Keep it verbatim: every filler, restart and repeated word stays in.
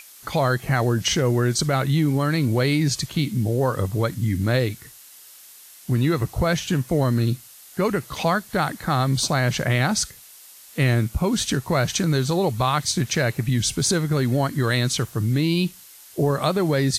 Clark Howard Show, where it's about you learning ways to keep more of what you make. When you have a question for me, go to clark.com slash ask and post your question. There's a little box to check if you specifically want your answer from me or other ways